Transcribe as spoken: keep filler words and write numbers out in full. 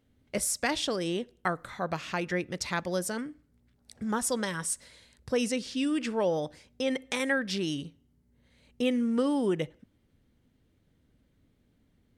especially our carbohydrate metabolism. Muscle mass plays a huge role in energy, in mood,